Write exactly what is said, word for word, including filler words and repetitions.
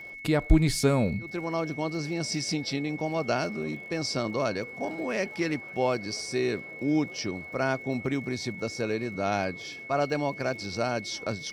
que a punição. O Tribunal de Contas vinha se sentindo incomodado e pensando, olha, como é que ele pode ser útil para cumprir o princípio da celeridade, para democratizar as